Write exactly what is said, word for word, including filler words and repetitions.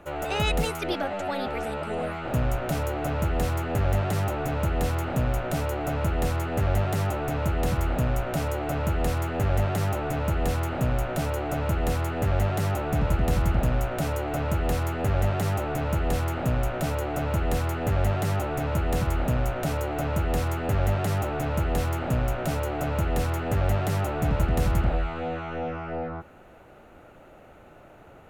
It needs to be about twenty percent cooler.